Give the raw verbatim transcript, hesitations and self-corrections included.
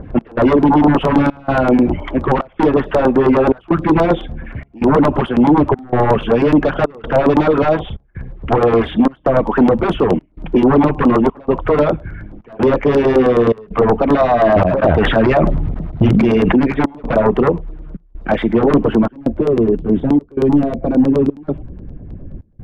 Ayer vinimos a una ecografía de estas de, ya de las últimas y bueno, pues el niño como se había encajado, estaba de nalgas, pues no estaba cogiendo peso. Y bueno, pues nos dijo la doctora que había que provocar la, la cesárea y que tenía que ser uno para otro. Así que bueno, pues imagínate, pensando que venía para medio de más